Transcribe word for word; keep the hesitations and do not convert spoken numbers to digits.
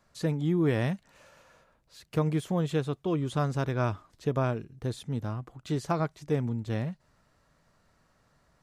이후에 경기 수원시에서 또 유사한 사례가 재발됐습니다. 복지 사각지대 문제.